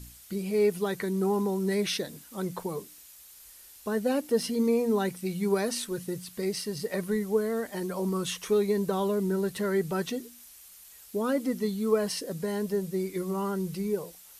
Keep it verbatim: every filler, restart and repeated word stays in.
behave like a normal nation, unquote. By that, does he mean like the U S with its bases everywhere and almost trillion-dollar military budget? Why did the U S abandon the Iran deal